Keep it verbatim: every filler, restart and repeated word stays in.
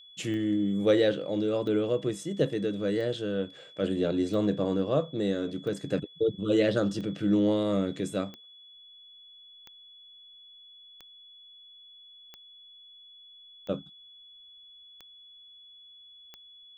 Tu voyages en dehors de l'Europe aussi? Tu as fait d'autres voyages, heu, enfin, je veux dire, l'Islande n'est pas en Europe, mais heu, du coup, est-ce que tu as fait d'autres voyages un petit peu plus loin, heu, que ça? Top.